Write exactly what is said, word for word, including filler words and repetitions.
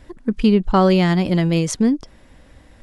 repeated Pollyanna in amazement.